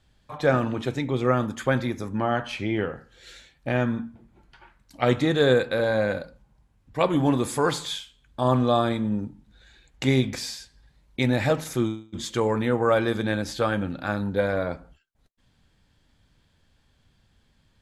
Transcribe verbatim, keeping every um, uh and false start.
lockdown, which I think was around the twentieth of March here, um, I did a, a probably one of the first online gigs in a health food store near where I live in Ennistimon, and uh,